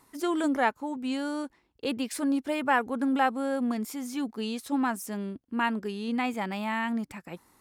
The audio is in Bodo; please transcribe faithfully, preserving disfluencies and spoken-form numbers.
जौ लोंग्राखौ बियो एडिकसननिफ्राय बारग'दोंब्लाबो मोनसे जिउ गैयै समाजजों मान गैयै नायजानाया आंनि थाखाय